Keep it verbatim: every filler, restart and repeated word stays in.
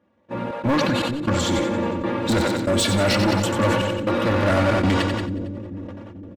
Možda hirurzi, zatrpao se naš gust profesor doktor Brana Dmitri.